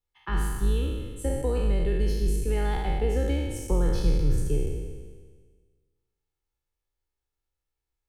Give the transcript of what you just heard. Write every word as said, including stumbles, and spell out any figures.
A s tím se pojďme do dnešní skvělé epizody společně pustit.